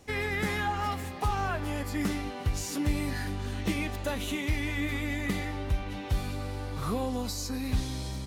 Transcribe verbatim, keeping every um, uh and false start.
А в пам'яті сміх і птахи, голоси.